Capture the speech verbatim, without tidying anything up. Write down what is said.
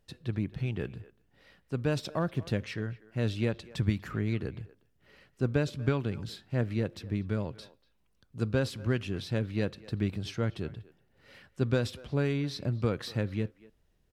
to be painted. The best architecture has yet to be created. The best buildings have yet to be built. The best bridges have yet to be constructed. The best plays and books have yet